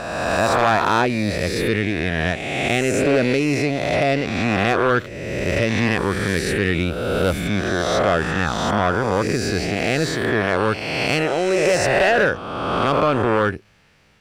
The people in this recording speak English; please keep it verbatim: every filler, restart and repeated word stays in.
That's why I use Xfinity Internet, and it's the amazing ten G network. ten G network from Xfinity. The future starts now. Smarter, more consistent, and a secure network, and it only gets better. Jump on board.